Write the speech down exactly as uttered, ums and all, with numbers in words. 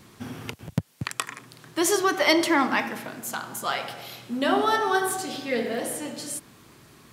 This is what the internal microphone sounds like. No one wants to hear this. It just